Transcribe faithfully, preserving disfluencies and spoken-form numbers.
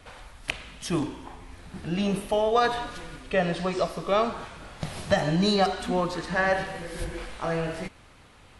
two. Lean forward, getting his weight off the ground. Then knee up towards his head. I'm going to take